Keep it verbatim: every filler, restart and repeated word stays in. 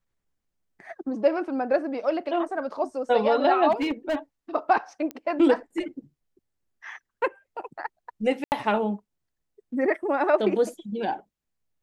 مش دايما في المدرسه بيقول لك طب الحسنه بتخص طب والسيئه والله بتعم؟ لطيفة. عشان كده لطيف. نفح اهو. دي رخمه طب قوي. بصي دي بقى،